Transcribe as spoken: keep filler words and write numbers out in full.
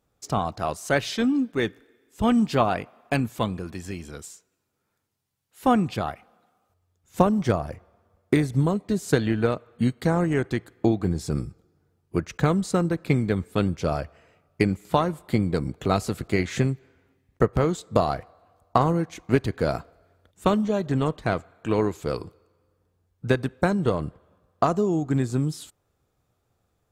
Start our session with fungi and fungal diseases. Fungi. Fungi is multicellular eukaryotic organism which comes under kingdom fungi in five kingdom classification proposed by R H Whitaker. Fungi do not have chlorophyll. They depend on other organisms